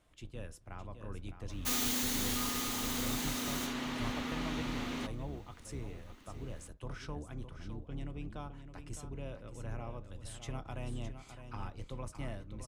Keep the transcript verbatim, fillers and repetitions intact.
Určitě zpráva pro lidi, kteří... No a pak tady mám jednu zajímavou akci, ta bude Zetor Show, ani to není úplně novinka, taky se bude odehrávat ve Vysočina aréně a je to vlastně, to